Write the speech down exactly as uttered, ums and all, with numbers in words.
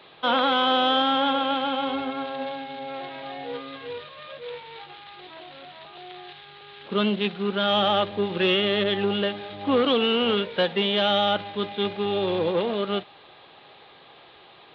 కృంజిగురాకు వ్రేళుల కురుల్ తడియార్పుచుగోరు